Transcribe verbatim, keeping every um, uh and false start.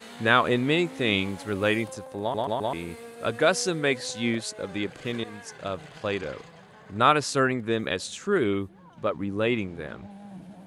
Now, in many things relating to philosophy, Augustine makes use of the opinions of Plato, not asserting them as true, but relating them.